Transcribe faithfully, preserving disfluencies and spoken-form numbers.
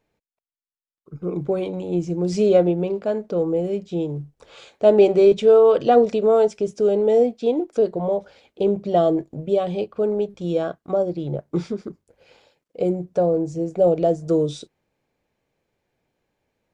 Buenísimo, sí, a mí me encantó Medellín. También, de hecho, la última vez que estuve en Medellín fue como en plan viaje con mi tía madrina. Entonces, no, las dos.